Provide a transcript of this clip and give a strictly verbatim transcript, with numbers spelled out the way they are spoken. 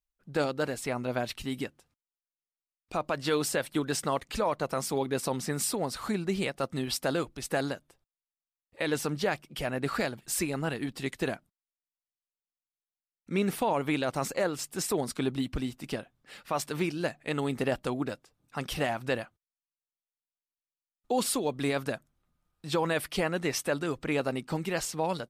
dödades i andra världskriget. Pappa Joseph gjorde snart klart att han såg det som sin sons skyldighet att nu ställa upp istället. Eller som Jack Kennedy själv senare uttryckte det: min far ville att hans äldste son skulle bli politiker, fast ville är nog inte rätta ordet. Han krävde det. Och så blev det. John F. Kennedy ställde upp redan i kongressvalet